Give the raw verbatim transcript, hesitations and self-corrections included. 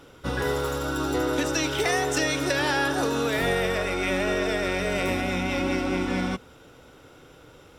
'Cause they can't take that away.